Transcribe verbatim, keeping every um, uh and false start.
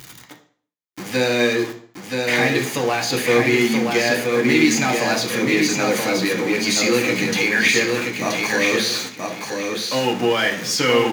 the the kind of thalassophobia kind of you get, or maybe it's not thalassophobia, it's another phobia, but when you see like a container ship like a container up close, up close. Oh boy, so